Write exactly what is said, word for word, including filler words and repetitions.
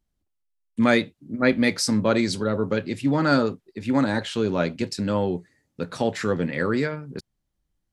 might might make some buddies or whatever. But if you want to if you want to actually like get to know the culture of an area,